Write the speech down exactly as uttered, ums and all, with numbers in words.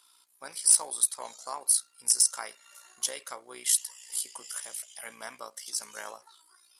When he saw the storm clouds in the sky, Jacob wished he could have remembered his umbrella.